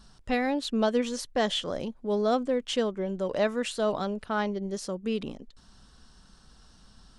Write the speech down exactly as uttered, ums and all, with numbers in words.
Parents, mothers especially, will love their children though ever so unkind and disobedient.